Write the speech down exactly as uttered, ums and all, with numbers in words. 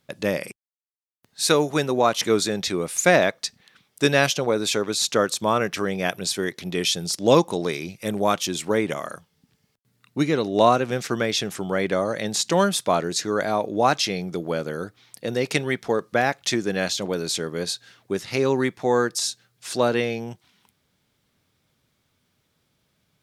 that day. So when the watch goes into effect, the National Weather Service starts monitoring atmospheric conditions locally and watches radar. We get a lot of information from radar and storm spotters who are out watching the weather, and they can report back to the National Weather Service with hail reports, flooding,